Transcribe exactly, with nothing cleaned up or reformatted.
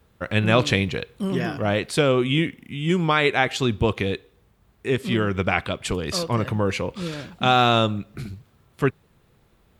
and they'll change it. Mm-hmm. Yeah. Right. So you you might actually book it if you're the backup choice okay. on a commercial. Yeah. Um, for